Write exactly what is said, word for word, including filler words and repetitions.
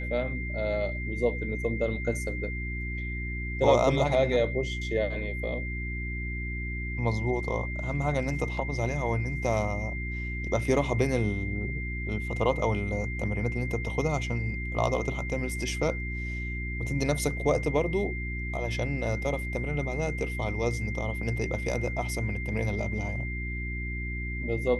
فاهم؟ آه بالظبط النظام ده المكثف ده هو طلع اهم كل حاجه حاجه يا بوش يعني، فاهم؟ مظبوط. اه اهم حاجه ان انت تحافظ عليها، هو ان انت يبقى في راحه بين ال- الفترات او التمرينات اللي انت بتاخدها، عشان العضله تلحق تعمل استشفاء، وتدي نفسك وقت برضو علشان تعرف التمرين اللي بعدها ترفع الوزن، تعرف ان انت يبقى في اداء احسن من التمرين اللي قبلها يعني. بالظبط.